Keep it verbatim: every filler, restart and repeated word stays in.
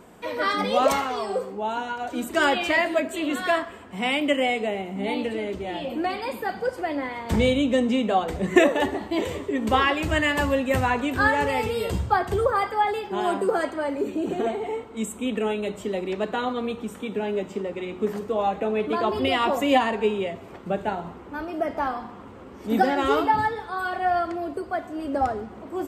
वाह वाह, इसका अच्छा है बट सिर्फ इसका हैंड रह गए हैंड रह गया। मैंने सब कुछ बनाया है। मेरी गंजी डॉल बाल ही बनाना भूल गया, बाकी पूरा रह गया। पतलू हाथ वाली, हाँ। मोटू हाथ वाली इसकी ड्राइंग अच्छी लग रही है। बताओ मम्मी किसकी ड्राइंग अच्छी लग रही है? खुद तो ऑटोमेटिक अपने आप से ही हार गई है। बताओ मम्मी बताओ। इधर आओ। डॉल और मोटू पतली डॉल।